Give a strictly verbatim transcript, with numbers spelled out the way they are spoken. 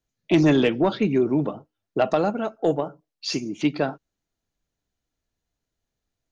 En el lenguaje yoruba, la palabra Oba significa